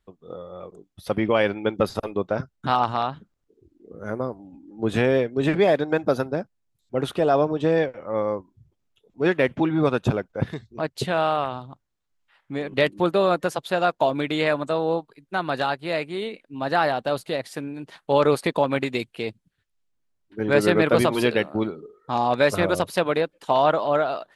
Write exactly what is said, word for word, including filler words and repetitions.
अ, सभी को iron man पसंद होता है हाँ हाँ। है ना। मुझे मुझे भी आयरन मैन पसंद है। बट उसके अलावा मुझे अ, मुझे डेडपूल भी बहुत अच्छा लगता है। अच्छा। डेडपूल तो मतलब सबसे ज्यादा कॉमेडी है, मतलब वो इतना मजाकिया है कि मजा आ जाता है उसके एक्शन और उसके कॉमेडी देख के। बिल्कुल वैसे बिल्कुल, मेरे को तभी सबसे, मुझे डेडपूल। हाँ वैसे मेरे को हाँ। सबसे बढ़िया थॉर और